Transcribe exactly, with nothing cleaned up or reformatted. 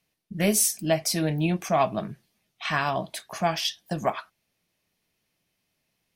This led to a new problem: how to crush the rock.